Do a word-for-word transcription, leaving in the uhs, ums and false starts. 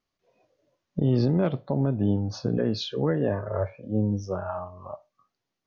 Yezmer Tom ad yemmeslay s waya ɣef yinẓaɣ.